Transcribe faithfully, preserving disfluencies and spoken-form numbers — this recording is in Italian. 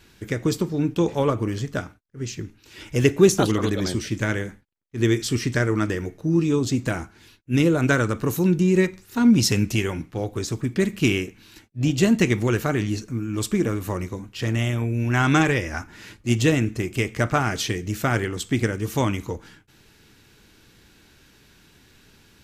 perché a questo punto ho la curiosità, capisci? Ed è questo quello che deve suscitare, che deve suscitare una demo, curiosità. Nell'andare ad approfondire, fammi sentire un po' questo qui, perché di gente che vuole fare gli, lo speaker radiofonico ce n'è una marea, di gente che è capace di fare lo speaker radiofonico